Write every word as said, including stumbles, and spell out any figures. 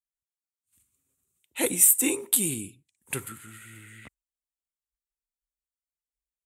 Hey, Stinky!